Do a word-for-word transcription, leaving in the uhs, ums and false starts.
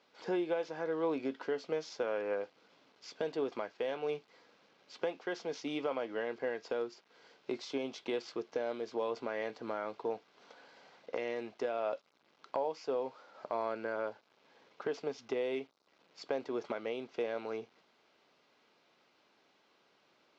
tell you guys I had a really good Christmas. I uh, spent it with my family. Spent Christmas Eve at my grandparents' house. Exchanged gifts with them as well as my aunt and my uncle. And uh, also on uh, Christmas Day, spent it with my main family.